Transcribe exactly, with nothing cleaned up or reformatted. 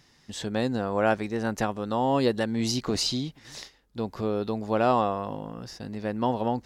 une semaine, euh, voilà, avec des intervenants. Il y a de la musique aussi. Donc, euh, donc voilà, euh, c'est un événement vraiment